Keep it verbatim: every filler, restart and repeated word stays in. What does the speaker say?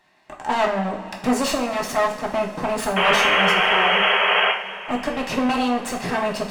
um, positioning yourself to be putting some lotion on your car. It could be committing to coming to